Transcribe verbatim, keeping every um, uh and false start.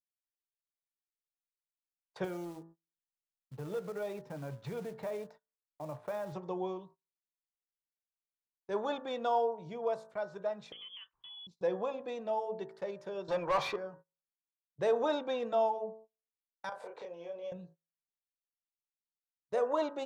to deliberate and adjudicate on affairs of the world. There will be no U S presidential. There will be no dictators in Russia. There will be no African Union. There will be